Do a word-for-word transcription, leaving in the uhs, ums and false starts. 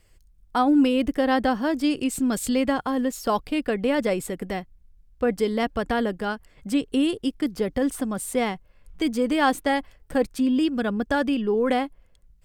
अऊं मेद करा दा हा जे इस मसले दा हल्ल सौखे कड्ढेआ जाई सकदा ऐ, पर जेल्लै पता लग्गा जे एह् इक जटल समस्या ऐ ते जेह्दे आस्तै खर्चीली मरम्मता दी लोड़ ऐ,